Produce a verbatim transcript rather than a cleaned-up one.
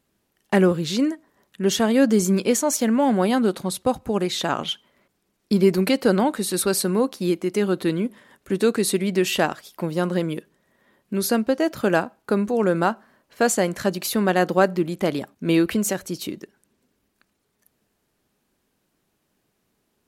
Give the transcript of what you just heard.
À l'origine, le chariot désigne essentiellement un moyen de transport pour les charges. Il est donc étonnant que ce soit ce mot qui ait été retenu plutôt que celui de char qui conviendrait mieux. Nous sommes peut-être là, comme pour le mât, face à une traduction maladroite de l'italien, mais aucune certitude.